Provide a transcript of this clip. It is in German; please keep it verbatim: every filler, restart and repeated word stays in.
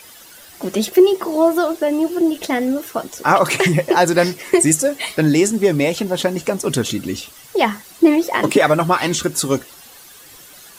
Gut, ich bin die Große und bei mir wurden die Kleinen bevorzugt. Ah, okay. Also dann, siehst du, dann lesen wir Märchen wahrscheinlich ganz unterschiedlich. Ja, nehme ich an. Okay, aber nochmal einen Schritt zurück.